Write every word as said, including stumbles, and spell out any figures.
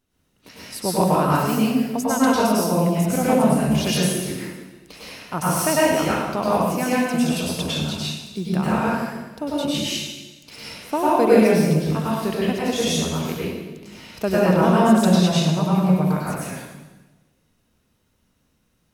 Słowo nothing oznacza dosłownie zgromadzenie wszystkich. A sesja to oficjalnie coś rozpoczynać. I tak to dziś. V wyraźniki, a w których też się ma chwili. Wtedy na moment zaczyna się nowa w wakacjach.